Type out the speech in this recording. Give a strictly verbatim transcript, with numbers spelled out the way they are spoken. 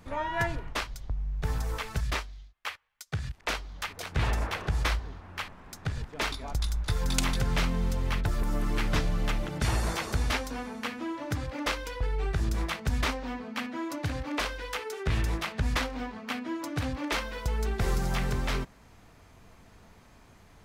Loading.